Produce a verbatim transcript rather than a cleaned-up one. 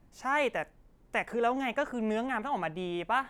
ใช่แต่แต่คือแล้วไงก็คือเนื้องานต้องออกมาดีปะ